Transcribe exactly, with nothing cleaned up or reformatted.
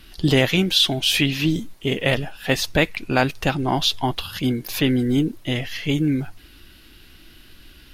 Les rimes sont suivies et elles respectent l'alternance entre rimes féminines et rimes.